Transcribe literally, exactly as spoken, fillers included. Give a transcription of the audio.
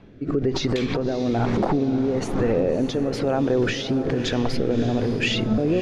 Publicul decide întotdeauna cum este, în ce măsură am reușit, în ce măsură nu am reușit. Eu